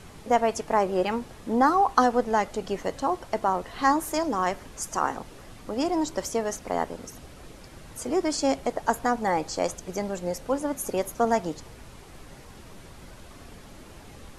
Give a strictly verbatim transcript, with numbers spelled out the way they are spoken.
Давайте проверим. Now I would like to give a talk about healthy lifestyle. Уверена, что все вы справились. Следующее – это основная часть, где нужно использовать средства логики.